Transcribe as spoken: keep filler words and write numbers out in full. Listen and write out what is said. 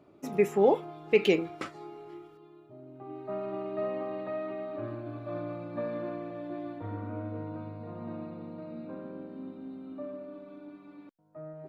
before picking.